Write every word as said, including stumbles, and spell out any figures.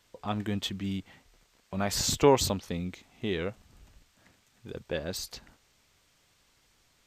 I'm going to be, when I store something here, the best